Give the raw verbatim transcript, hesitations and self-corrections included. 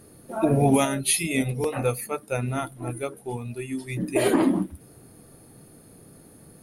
ubu banciye ngo ndafatana na gakondo y'Uwiteka